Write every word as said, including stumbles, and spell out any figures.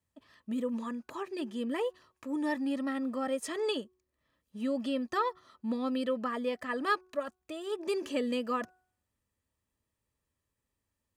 मेरो मनपर्ने गेमलाई पुनर्निर्माण गरेछन् नि। यो गेम त म मेरो बाल्यकालमा प्रत्येक दिन खेल्ने गर्थेँ।